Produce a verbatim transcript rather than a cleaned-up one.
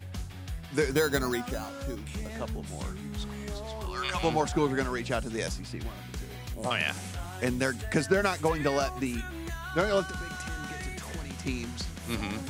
they're, they're going to reach out to a couple more schools as well. Or a couple more schools are going to reach out to the S E C, one of the two. Oh, yeah. And they're because they're not going to let the they're going to let the Big Ten get to twenty teams. Mm-hmm.